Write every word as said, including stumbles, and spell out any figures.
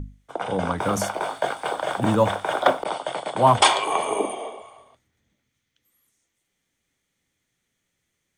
Oh my god. Đi rồi. Wow.